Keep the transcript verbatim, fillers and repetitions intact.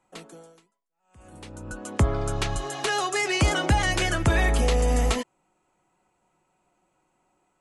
Little baby in a bag and I'm Birkin.